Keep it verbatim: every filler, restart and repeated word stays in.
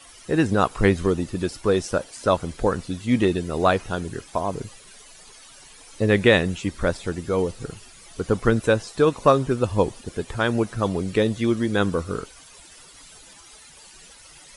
It is not praiseworthy to display such self-importance as you did in the lifetime of your father." And again she pressed her to go with her, but the princess still clung to the hope that the time would come when Genji would remember her.